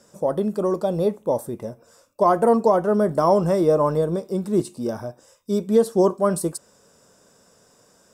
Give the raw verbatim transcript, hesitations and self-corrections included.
चौदह करोड़ का net profit है। क्वार्टर ऑन क्वार्टर में डाउन है, ईयर ऑन ईयर में इंक्रीज किया है। ईपीएस चार पॉइंट सिक्स